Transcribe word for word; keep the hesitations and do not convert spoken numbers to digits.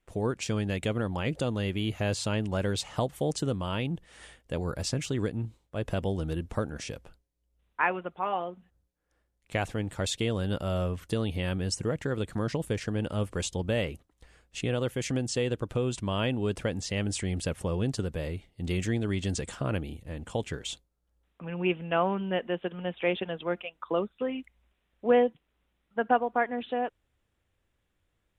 report showing that Governor Mike Dunleavy has signed letters helpful to the mine that were essentially written by Pebble Limited Partnership. I was appalled. Catherine Carscalin of Dillingham is the director of the Commercial Fishermen of Bristol Bay. She and other fishermen say the proposed mine would threaten salmon streams that flow into the bay, endangering the region's economy and cultures. I mean, we've known that this administration is working closely with the Pebble Partnership.